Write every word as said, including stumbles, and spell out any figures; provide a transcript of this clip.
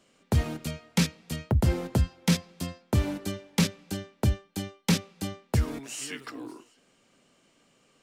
Seeker.